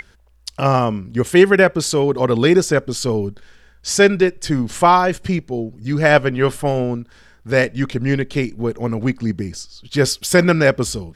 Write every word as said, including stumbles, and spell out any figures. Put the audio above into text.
um, your favorite episode or the latest episode, send it to five people you have in your phone that you communicate with on a weekly basis. Just send them the episode.